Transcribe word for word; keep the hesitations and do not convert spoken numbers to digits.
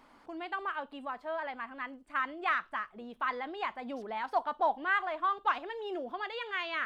คุณไม่ต้องมาเอากิฟต์วอเชอร์อะไรมาทั้งนั้นฉันอยากจะรีฟันและไม่อยากจะอยู่แล้วสกปรกมากเลยห้องปล่อยให้มันมีหนูเข้ามาได้ยังไงอะ